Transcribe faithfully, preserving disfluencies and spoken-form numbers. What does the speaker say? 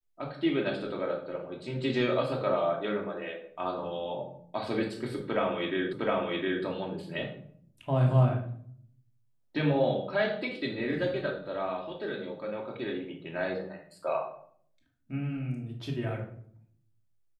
アクティブな人とかだったらもう一日中朝から夜まで、あの、遊び尽くすプランを入れる、プランを入れると思うんですね。はいはでも、帰ってきて寝るだけだったら、ホテルにお金をかける意味ってないじゃないですか。い。うん、一理ある。